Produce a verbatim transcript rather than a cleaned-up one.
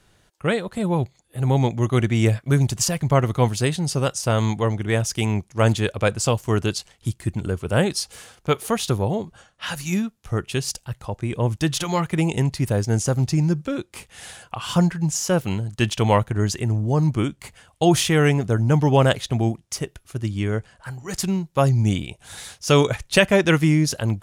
Great, okay, well, in a moment we're going to be uh, moving to the second part of a conversation, so that's um, where I'm going to be asking Ranjit about the software that he couldn't live without. But first of all, have you purchased a copy of Digital Marketing in two thousand seventeen, the book? one hundred seven digital marketers in one book, all sharing their number one actionable tip for the year and written by me. So check out the reviews and